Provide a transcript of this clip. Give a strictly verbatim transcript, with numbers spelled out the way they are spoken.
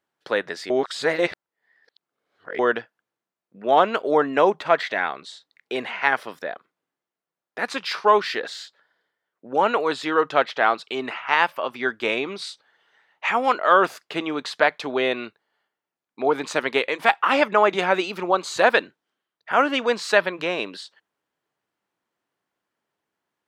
played this year. Scored one or no touchdowns in half of them. That's atrocious. One or zero touchdowns in half of your games? How on earth can you expect to win more than seven games? In fact, I have no idea how they even won seven. How do they win seven games?